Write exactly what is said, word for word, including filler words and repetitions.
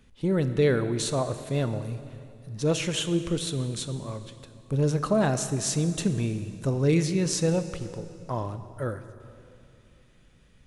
Here and there we saw a family industriously pursuing some object, but as a class they seemed to me the laziest set of people on earth.